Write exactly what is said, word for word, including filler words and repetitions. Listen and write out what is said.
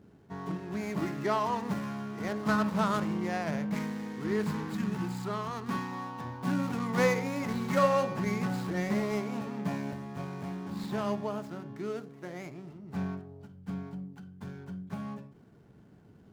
When we were young in my Pontiac, listen to the sun, to the radio we'd sing. It sure was a good thing.